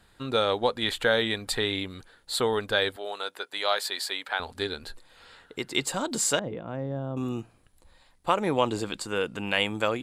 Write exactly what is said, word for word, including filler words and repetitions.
wonder what the Australian team saw in Dave Warner that the I C C panel didn't. It, it's hard to say. I um, part of me wonders if it's the, the name value